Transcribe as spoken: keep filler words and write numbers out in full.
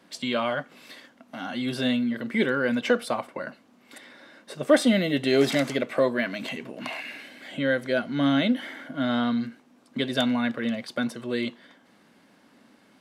X D R uh, using your computer and the Chirp software. So the first thing you need to do is you have to get a programming cable. Here I've got mine. Um, you get these online pretty inexpensively.